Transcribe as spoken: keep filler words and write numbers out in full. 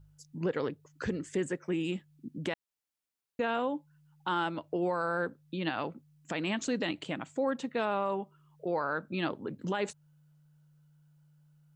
literally couldn't physically get to go, um, or, you know, financially they can't afford to go, or, you know, life